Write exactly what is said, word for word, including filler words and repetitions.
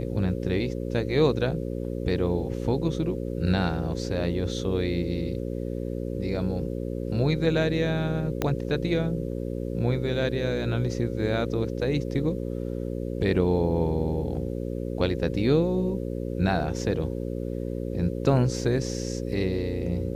una entrevista que otra, pero focus group, nada. O sea, yo soy, digamos, muy del área cuantitativa, muy del área de análisis de datos estadísticos, pero cualitativo, nada, cero. Entonces, eh,